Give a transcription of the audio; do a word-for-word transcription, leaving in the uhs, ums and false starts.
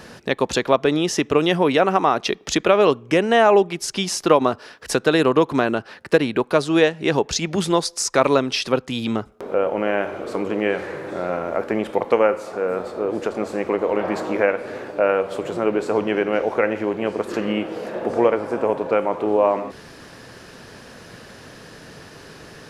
Jako překvapení si pro něho Jan Hamáček připravil genealogický strom, chcete-li rodokmen, který dokazuje jeho příbuznost s Karlem čtvrtým. On je samozřejmě aktivní sportovec, účastnil se několika olympijských her. V současné době se hodně věnuje ochraně životního prostředí, popularizaci tohoto tématu a